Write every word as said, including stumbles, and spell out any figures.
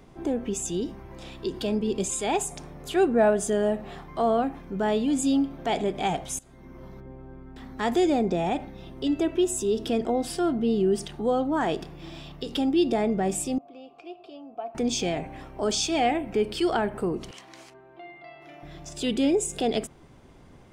their P C, it can be accessed through browser or by using Padlet apps. Other than that, InterPC can also be used worldwide. It can be done by simply clicking button share or share the Q R code. Students can